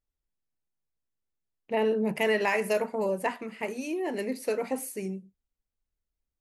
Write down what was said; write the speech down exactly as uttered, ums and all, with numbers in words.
لا، المكان اللي عايزة اروحه زحمة حقيقي، انا نفسي اروح الصين.